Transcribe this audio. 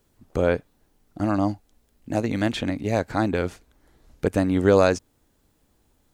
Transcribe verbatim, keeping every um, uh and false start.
But I don't know. Now that you mention it, yeah, kind of. But then you realize